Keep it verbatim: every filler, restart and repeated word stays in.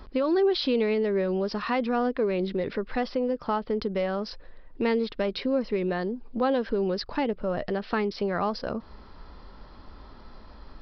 The only machinery in the room was a hydraulic arrangement for pressing the cloth into bales, managed by two or three men, one of whom was quite a poet and a fine singer also.